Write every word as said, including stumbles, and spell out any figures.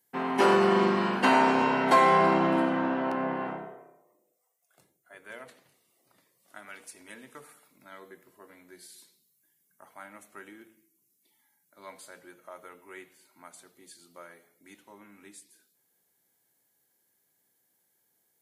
Hi there, I'm Alexey Melnikov and I will be performing this Rachmaninoff prelude alongside with other great masterpieces by Beethoven, Liszt,